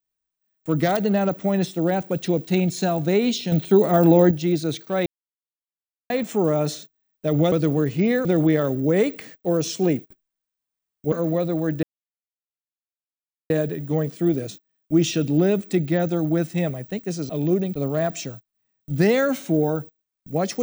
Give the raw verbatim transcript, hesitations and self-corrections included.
For God did not appoint us to wrath, but to obtain salvation through our Lord Jesus Christ. He died for us, that whether we're here, whether we are awake or asleep, or whether we're dead and going through this, we should live together with Him. I think this is alluding to the rapture. Therefore, watch what